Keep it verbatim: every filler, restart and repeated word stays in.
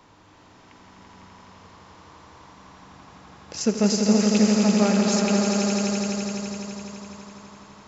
Забастовки в Хабаровске.